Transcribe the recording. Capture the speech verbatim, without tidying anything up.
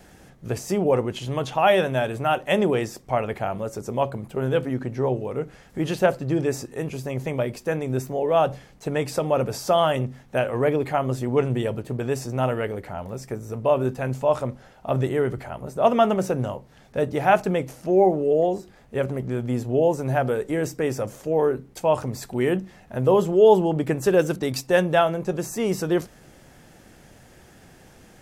The seawater, which is much higher than that, is not anyways part of the Karmelis. It's a Makam Torah, and therefore you could draw water. You just have to do this interesting thing by extending the small rod to make somewhat of a sign that a regular Karmelis you wouldn't be able to, but this is not a regular Karmelis because it's above the ten Tfachim of the area of a Karmelis. The other Mandama said no, that you have to make four walls. You have to make the, these walls and have an ear space of four Tfachim squared, and those walls will be considered as if they extend down into the sea, so therefore